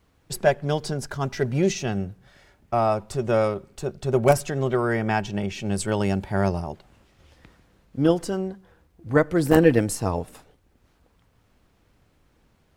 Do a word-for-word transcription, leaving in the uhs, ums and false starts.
respect Milton's contribution uh, to, the, to, to the Western literary imagination is really unparalleled. Milton represented himself